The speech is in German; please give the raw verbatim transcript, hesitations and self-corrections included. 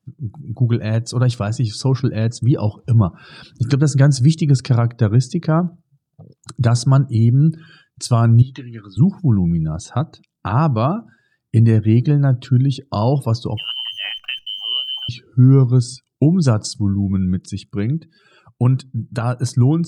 Google Ads oder ich weiß nicht, Social Ads, wie auch immer. Ich glaube, das ist ein ganz wichtiges Charakteristika, dass man eben zwar niedrigere Suchvoluminas hat, aber in der Regel natürlich auch, was du auch höheres Umsatzvolumen mit sich bringt. Und da es lohnt